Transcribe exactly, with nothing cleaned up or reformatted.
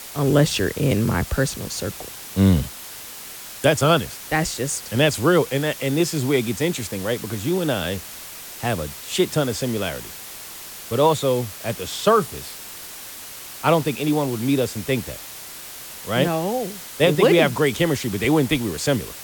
unless you're in my personal circle. Mm. That's honest. That's just... And that's real. And that, and this is where it gets interesting, right? Because you and I have a shit ton of similarities. But also, at the surface, I don't think anyone would meet us and think that. Right? No. They think wouldn't. We have great chemistry, but they wouldn't think we were similar.